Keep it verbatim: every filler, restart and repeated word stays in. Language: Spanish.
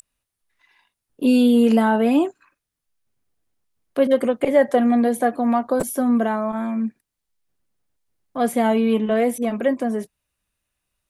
Y la B, pues yo creo que ya todo el mundo está como acostumbrado a, o sea, a vivir lo de siempre, entonces